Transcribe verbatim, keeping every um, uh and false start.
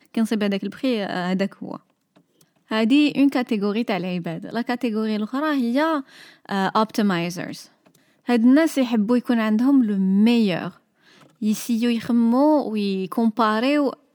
كنصيب هذاك البخي هذاك هو. هذه اون كاتيجوري تاع العباد. لا كاتيجوري الاخرى هي اوبتمايزرز. هاد الناس يحبوا يكون عندهم لو ميور، يسيو يخمو ويكومباريو